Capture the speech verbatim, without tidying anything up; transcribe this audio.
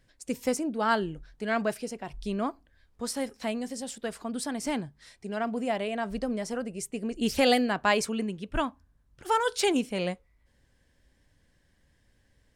Στη θέση του άλλου. Την ώρα που εύχεσαι καρκίνο, πώς θα, θα ένιωθες αν σου το ευχόντουσαν εσένα. Την ώρα που διαρρέει ένα βίντεο μιας ερωτικής στιγμής, ήθελε να πάει σε όλη την Κύπρο. Προφανώς δεν ήθελε.